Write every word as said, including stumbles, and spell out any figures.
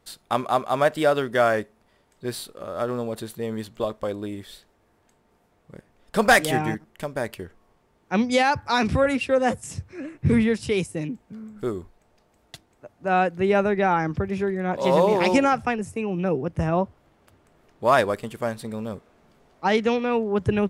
I'm I'm I'm at the other guy. This uh, I don't know what's his name. He's blocked by leaves. Wait. Come back yeah. here, dude. Come back here. I'm yep. I'm pretty sure that's who you're chasing. Who? The the other guy. I'm pretty sure you're not chasing oh. me. I cannot find a single note. What the hell? Why? Why can't you find a single note? I don't know what the note